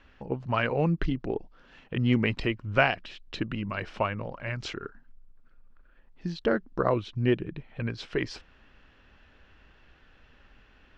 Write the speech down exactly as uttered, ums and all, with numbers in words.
of my own people, and you may take that to be my final answer." His dark brows knitted, and his face